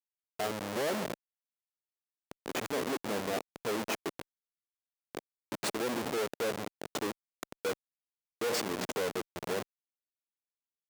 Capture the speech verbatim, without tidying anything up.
And one, which is not written on that page, it's the one before seven, two, yes, it's seven, one.